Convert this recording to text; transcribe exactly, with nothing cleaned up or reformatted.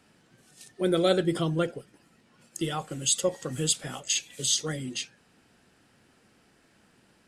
When the lead became liquid, the alchemist took from his pouch his syringe.